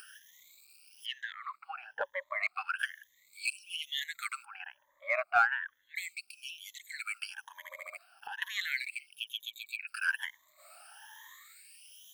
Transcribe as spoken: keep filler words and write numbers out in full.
இந்த அணுப்போரில் தப்பி பழைப்பவர்கள் கடுங்குளிரை ஏறத்தாழ ஓராண்டுக்கு மேல் எதிர்கொள்ள வேண்டியிருக்கும் அறிவியலாளர்கள் இருக்கிறார்கள்.